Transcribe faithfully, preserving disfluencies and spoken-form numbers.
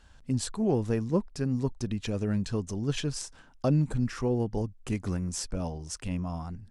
In school, they looked and looked at each other until delicious, uncontrollable giggling spells came on.